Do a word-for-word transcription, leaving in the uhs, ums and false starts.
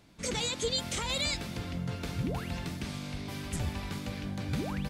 輝きに変える。